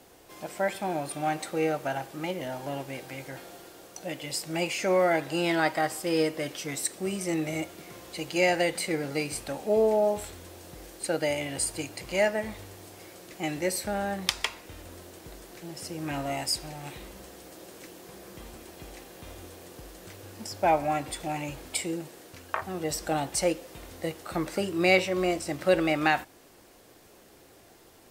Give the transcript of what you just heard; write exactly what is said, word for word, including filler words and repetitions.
The first one was one twelve, but I've made it a little bit bigger. But just make sure, again, like I said, that you're squeezing it together to release the oils so that it'll stick together. And this one, let's see my last one. It's about one twenty-two. I'm just gonna take the complete measurements and put them in my